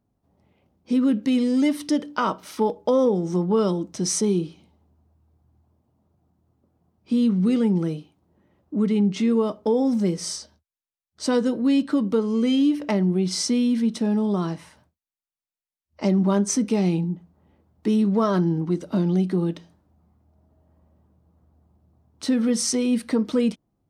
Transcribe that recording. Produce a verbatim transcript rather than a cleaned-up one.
He would be lifted up for all the world to see. He willingly would endure all this so that we could believe and receive eternal life, and once again be one with only good. To receive complete